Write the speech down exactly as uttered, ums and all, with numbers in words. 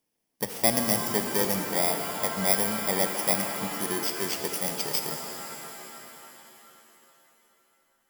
The fundamental building block of modern electronic computers is the transistor.